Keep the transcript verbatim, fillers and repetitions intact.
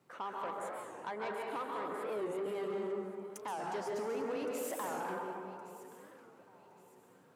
conference. Our next conference is in uh, just three weeks. Uh,